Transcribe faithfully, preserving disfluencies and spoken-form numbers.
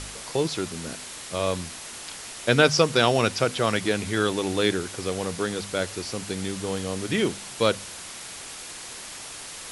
closer than that. Um, and that's something I want to touch on again here a little later, because I want to bring us back to something new going on with you. But